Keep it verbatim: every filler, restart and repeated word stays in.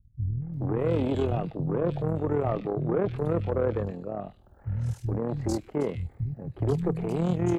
왜 일을 하고 왜 공부를 하고 왜 돈을 벌어야 되는가? 우리는 지극히 기독교 개인주의